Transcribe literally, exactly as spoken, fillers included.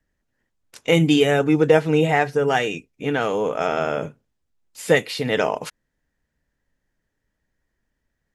India, we would definitely have to like, you know, uh section it off.